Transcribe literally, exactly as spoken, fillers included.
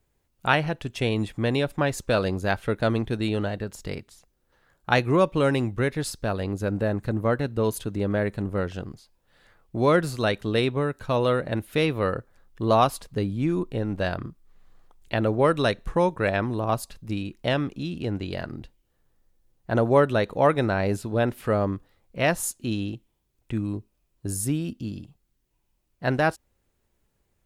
I had to change many of my spellings after coming to the United States. I grew up learning British spellings and then converted those to the American versions. Words like labor, color, and favor lost the U in them, and a word like program lost the M E in the end. And a word like organize went from S E to Z E. And that's